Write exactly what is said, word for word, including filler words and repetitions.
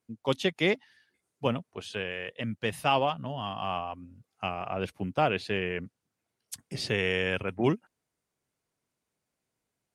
un coche que, bueno, pues eh, empezaba, ¿no? a, a, a despuntar ese, ese Red Bull.